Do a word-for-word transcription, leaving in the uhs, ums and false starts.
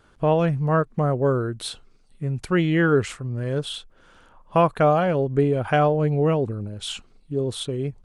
Polly, mark my words. In three years from this, Hawkeye will be a howling wilderness. You'll see.